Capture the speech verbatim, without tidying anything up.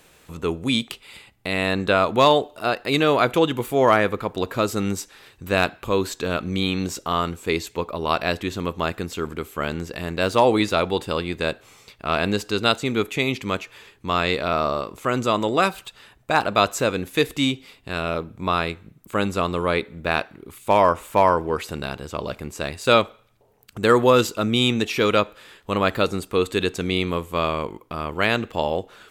of the week. And, uh, well, uh, you know, I've told you before, I have a couple of cousins that post uh, memes on Facebook a lot, as do some of my conservative friends. And as always, I will tell you that, uh, and this does not seem to have changed much, my uh, friends on the left bat about seven fifty. Uh, my friends on the right bat far, far worse than that, is all I can say. So there was a meme that showed up, one of my cousins posted. It's a meme of uh, uh, Rand Paul